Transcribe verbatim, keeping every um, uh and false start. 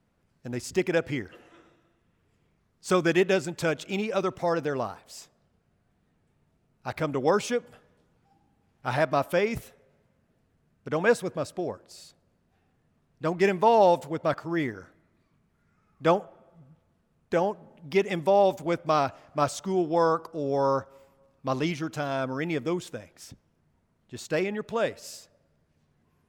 and they stick it up here so that it doesn't touch any other part of their lives. I come to worship, I have my faith, but don't mess with my sports. Don't get involved with my career. Don't, don't get involved with my, my schoolwork or my leisure time or any of those things. Just stay in your place.